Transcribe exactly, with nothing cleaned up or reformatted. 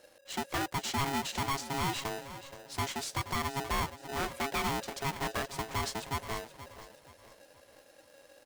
She thought that she had reached her destination, so she stepped out of the bed, not forgetting to take her books and glasses with her.